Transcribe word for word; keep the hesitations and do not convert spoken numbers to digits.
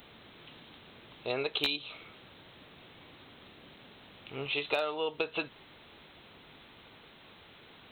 and the key. And she's got a little bits of